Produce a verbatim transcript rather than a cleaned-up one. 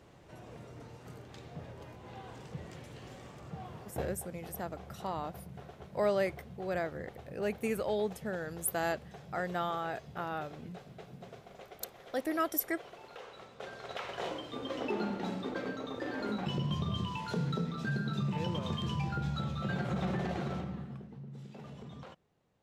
This when you just have a cough, or like whatever, like these old terms that are not um like they're not descriptive.